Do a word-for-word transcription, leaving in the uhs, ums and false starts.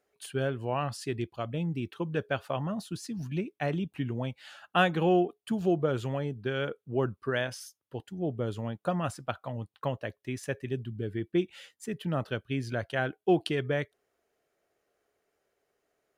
actuel, voir s'il y a des problèmes, des troubles de performance ou si vous voulez aller plus loin. En gros, tous vos besoins de WordPress, pour tous vos besoins, commencez par con- contacter Satellite W P. C'est une entreprise locale au Québec